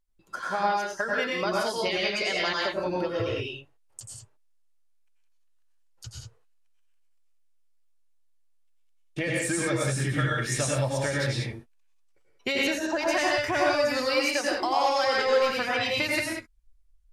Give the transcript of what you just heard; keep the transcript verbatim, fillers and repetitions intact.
Cause permanent muscle damage and lack of mobility. Can't sue us if you hurt yourself while stretching. It is playtime code released of all liability from any physical